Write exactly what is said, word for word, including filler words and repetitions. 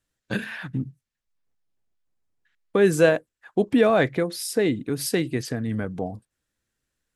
Pois é. O pior é que eu sei, eu sei que esse anime é bom.